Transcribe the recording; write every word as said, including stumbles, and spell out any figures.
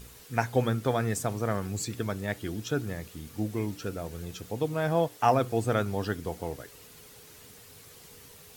Na komentovanie samozrejme musíte mať nejaký účet, nejaký Google účet alebo niečo podobného, ale pozerať môže kdokoľvek.